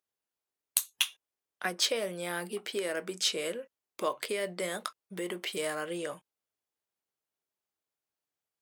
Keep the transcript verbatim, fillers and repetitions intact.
Acel nyanga ki pyera abicel pok ki adek bedo pyera aryo.